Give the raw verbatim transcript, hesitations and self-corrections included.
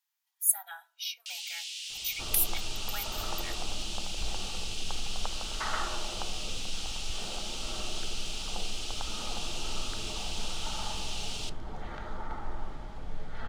Senna, Shoemaker, Patrice, and Gwen Hooker.